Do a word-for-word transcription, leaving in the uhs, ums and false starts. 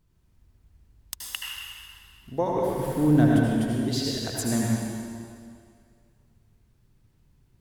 Bɔɔlo fufuo na tuntum bi hyɛ atena mu.